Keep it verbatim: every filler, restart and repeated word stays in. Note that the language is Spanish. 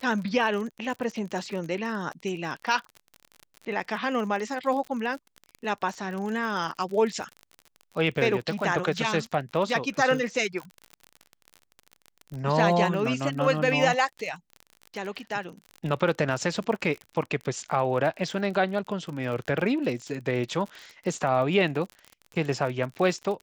cambiaron la presentación de la, de la caja. De la caja normal, esa rojo con blanco, la pasaron a, a bolsa. Oye, pero, pero yo te cuento que eso ya, es espantoso. Ya quitaron eso... el sello. No, o sea, ya no, no dice no, no, no es bebida no. láctea. Ya lo quitaron. No, pero tenaz eso porque, porque pues ahora es un engaño al consumidor terrible. De hecho, estaba viendo que les habían puesto